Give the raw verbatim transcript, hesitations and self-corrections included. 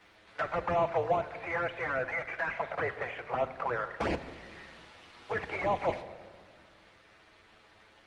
November Alpha one, Sierra Sierra, the International Space Station, loud and clear. Whiskey Alpha